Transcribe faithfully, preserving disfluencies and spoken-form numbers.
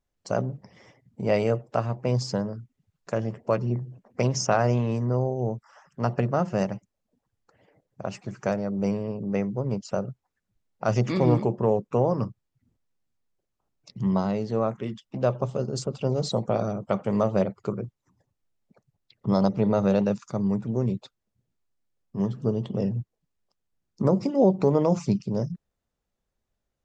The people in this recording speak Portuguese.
sabe? E aí eu tava pensando que a gente pode pensar em ir no, na primavera. Acho que ficaria bem, bem bonito, sabe? A gente colocou Uhum. pro outono, mas eu acredito que dá para fazer essa transação para para primavera, porque lá na primavera deve ficar muito bonito, muito bonito mesmo. Não que no outono não fique, né?